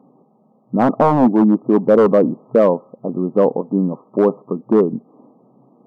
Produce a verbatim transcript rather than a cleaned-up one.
Not only will you feel better about yourself as a result of being a force for good,